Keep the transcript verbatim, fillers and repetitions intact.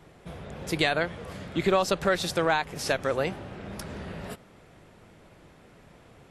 together. You could also purchase the rack separately.